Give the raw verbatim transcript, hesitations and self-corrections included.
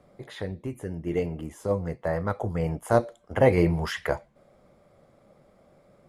Horiek sentitzen diren gizon eta emakumeentzat reggae musika.